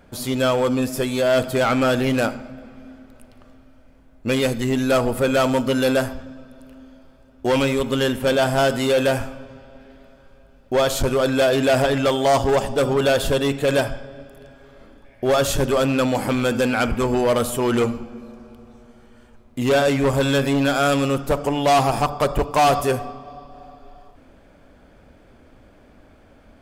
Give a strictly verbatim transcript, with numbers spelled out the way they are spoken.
أنفسنا ومن سيئات أعمالنا، من يهده الله فلا مضل له ومن يضلل فلا هادي له، وأشهد أن لا إله إلا الله وحده لا شريك له، وأشهد أن محمدًا عبده ورسوله. يا أيها الذين آمنوا اتقوا الله حق تقاته